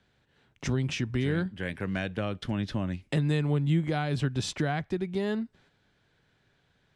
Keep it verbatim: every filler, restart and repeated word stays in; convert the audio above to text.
drinks your beer. Drink, drank our Mad Dog twenty twenty. And then when you guys are distracted again,